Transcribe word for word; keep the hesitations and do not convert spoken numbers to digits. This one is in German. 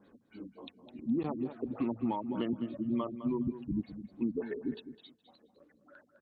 Wie heißt es nochmal, wenn sich jemand nur mit Listen unterhält?